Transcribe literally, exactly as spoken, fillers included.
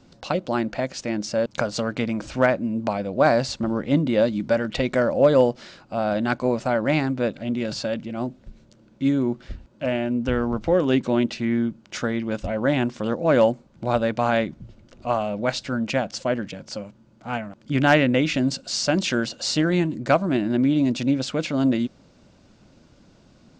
pipeline, Pakistan says, because they're getting threatened by the West. Remember, India, you better take our oil uh, and not go with Iran. But India said, you know, you, and they're reportedly going to trade with Iran for their oil while they buy uh, Western jets, fighter jets. So I don't know. United Nations censures Syrian government in a meeting in Geneva, Switzerland.